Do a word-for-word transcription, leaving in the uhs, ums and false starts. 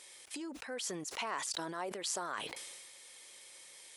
Few persons passed on either side.